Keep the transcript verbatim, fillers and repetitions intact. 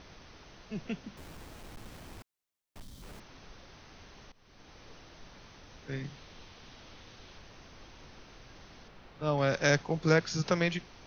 Não, é, é complexo também de